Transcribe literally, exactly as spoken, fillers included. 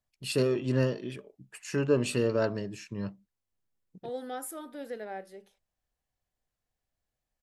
Şey yine küçüğü de bir şeye vermeyi düşünüyor. Olmazsa onu da özele verecek.